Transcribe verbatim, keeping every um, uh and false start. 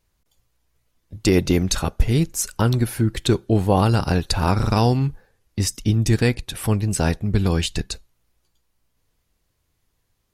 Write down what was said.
Der dem Trapez angefügte ovale Altarraum ist indirekt von den Seiten beleuchtet.